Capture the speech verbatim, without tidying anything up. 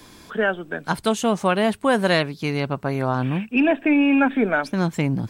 χρειάζονται. Αυτός ο φορέας που εδρεύει, κυρία Παπαϊωάννου? Είναι στην Αθήνα. Στην Αθήνα.